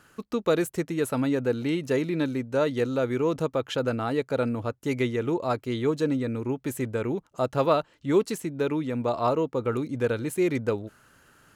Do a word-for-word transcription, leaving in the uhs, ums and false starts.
ತುರ್ತು ಪರಿಸ್ಥಿತಿಯ ಸಮಯದಲ್ಲಿ ಜೈಲಿನಲ್ಲಿದ್ದ ಎಲ್ಲ ವಿರೋಧ ಪಕ್ಷದ ನಾಯಕರನ್ನು ಹತ್ಯೆಗೈಯ್ಯಲು ಆಕೆ ಯೋಜನೆಯನ್ನು ರೂಪಿಸಿದ್ದರು ಅಥವಾ ಯೋಚಿಸಿದ್ದರು ಎಂಬ ಆರೋಪಗಳು ಇದರಲ್ಲಿ ಸೇರಿದ್ದವು.